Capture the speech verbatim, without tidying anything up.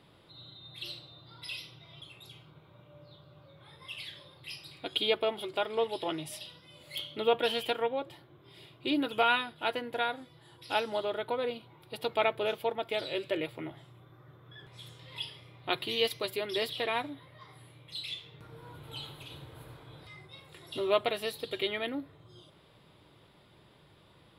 Aquí ya podemos soltar los botones. Nos va a aparecer este robot y nos va a adentrar al modo recovery. Esto para poder formatear el teléfono. Aquí es cuestión de esperar. Nos va a aparecer este pequeño menú.